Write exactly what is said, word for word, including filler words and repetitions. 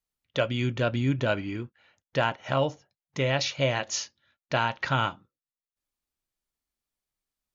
w w w dot health dash hats dot com.